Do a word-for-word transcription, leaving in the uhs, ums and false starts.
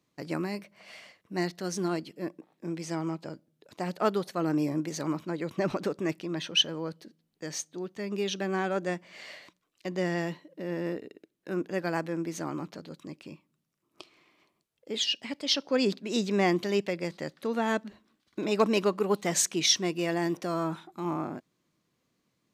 adja meg, mert az nagy önbizalmat ad. Tehát adott valami önbizalmat, nagyot nem adott neki, mert sose volt ez túltengésben nála, de, de ön, legalább önbizalmat adott neki. És, hát és akkor így, így ment, lépegetett tovább. Még a, még a groteszk is megjelent a, a